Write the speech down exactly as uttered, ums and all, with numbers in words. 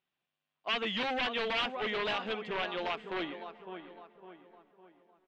Either you'll run your life or you'll allow him to run your life for you.